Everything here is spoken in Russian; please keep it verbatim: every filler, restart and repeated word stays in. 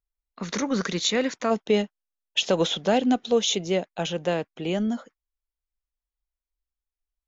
Вдруг закричали в толпе, что государь на площади ожидает пленных